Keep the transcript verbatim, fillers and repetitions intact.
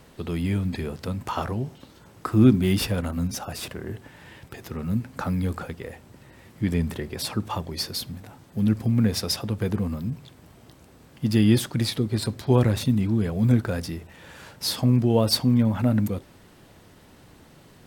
또 예언되었던 바로 그 메시아라는 사실을 베드로는 강력하게 유대인들에게 설파하고 있었습니다. 오늘 본문에서 사도 베드로는 이제 예수 그리스도께서 부활하신 이후에 오늘까지 성부와 성령 하나님과